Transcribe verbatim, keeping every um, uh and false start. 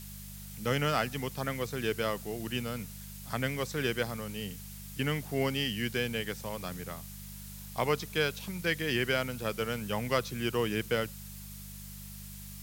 너희는 알지 못하는 것을 예배하고 우리는 아는 것을 예배하노니 이는 구원이 유대인에게서 남이라. 아버지께 참되게 예배하는 자들은 영과 진리로 예배할